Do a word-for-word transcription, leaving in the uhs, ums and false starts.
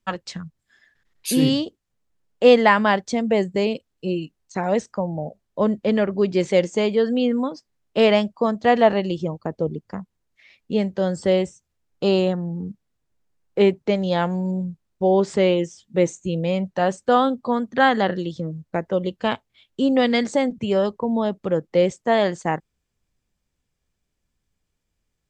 marcha. Sí, Y en la marcha, en vez de, eh, ¿sabes?, como on- enorgullecerse ellos mismos, era en contra de la religión católica. Y entonces em, eh, tenían poses, vestimentas, todo en contra de la religión católica y no en el sentido de como de protesta, de alzar